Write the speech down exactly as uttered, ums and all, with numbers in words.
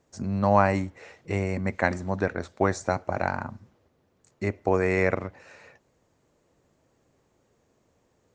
no hay eh, mecanismos de respuesta para eh, poder